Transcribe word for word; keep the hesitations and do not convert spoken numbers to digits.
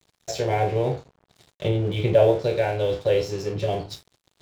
module, and you can double click on those places and jump